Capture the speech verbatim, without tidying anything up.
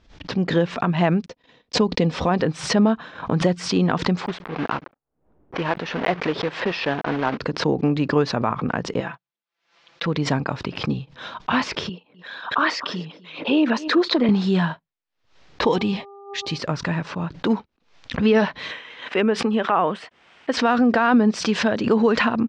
zum Griff am Hemd, zog den Freund ins Zimmer und setzte ihn auf dem Fußboden ab. Sie hatte schon etliche Fische an Land gezogen, die größer waren als er. Todi sank auf die Knie. »Oski, Oski, hey, was tust du denn hier?« »Todi«, stieß Oskar hervor, »du, wir, wir müssen hier raus. Es waren Garments, die Ferdi geholt haben.